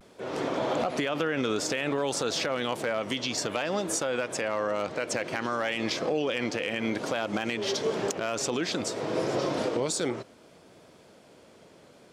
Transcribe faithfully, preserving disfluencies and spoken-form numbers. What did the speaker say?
Up the other end of the stand, we're also showing off our Vigi Surveillance. So that's our uh, that's our camera range, all end-to-end cloud-managed uh, solutions. Awesome.